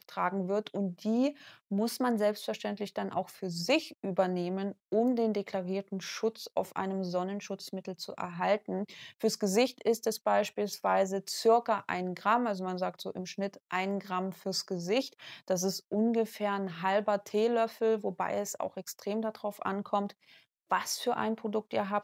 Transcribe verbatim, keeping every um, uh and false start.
tragen wird und die muss man selbstverständlich dann auch für sich übernehmen, um den deklarierten Schutz auf einem Sonnenschutzmittel zu erhalten. Fürs Gesicht ist es beispielsweise circa ein Gramm, also man sagt so im Schnitt ein Gramm fürs Gesicht. Das ist ungefähr ein halber Teelöffel, wobei es auch extrem darauf ankommt, was für ein Produkt ihr habt.